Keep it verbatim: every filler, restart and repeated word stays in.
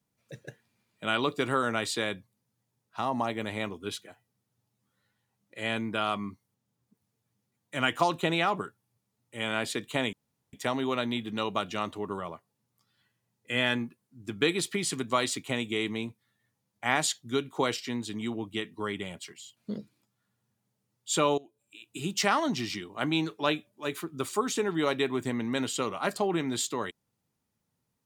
And I looked at her and I said, how am I going to handle this guy? And, um, and I called Kenny Albert and I said, Kenny, tell me what I need to know about John Tortorella. And the biggest piece of advice that Kenny gave me, ask good questions and you will get great answers. Hmm. So he challenges you. I mean, like, like for the first interview I did with him in Minnesota, I've told him this story.